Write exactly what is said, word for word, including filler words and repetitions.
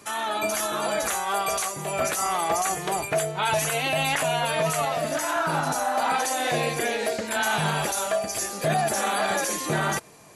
Ram Ram Hare Hare Hare Krishna Krishna Krishna